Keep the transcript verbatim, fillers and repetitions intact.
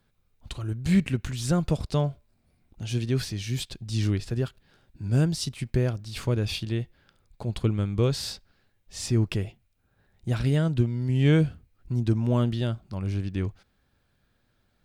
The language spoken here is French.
entre le but le plus important d'un jeu vidéo, c'est juste d'y jouer. C'est-à-dire, même si tu perds dix fois d'affilée contre le même boss, c'est ok. Il n'y a rien de mieux ni de moins bien dans le jeu vidéo.